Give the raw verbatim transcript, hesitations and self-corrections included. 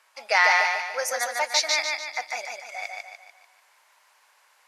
A guy was an affectionate epithet.